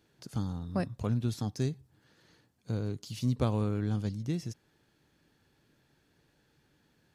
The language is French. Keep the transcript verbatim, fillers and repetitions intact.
enfin, ouais. un problème de santé euh, qui finit par euh, l'invalider. C'est...